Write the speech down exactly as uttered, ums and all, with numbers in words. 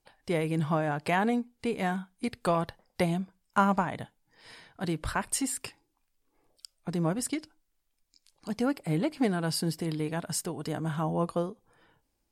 Det er ikke en højere gerning, det er et godt damn arbejde. Og det er praktisk, og det er meget beskidt. Og det er jo ikke alle kvinder, der synes, det er lækkert at stå der med havregrød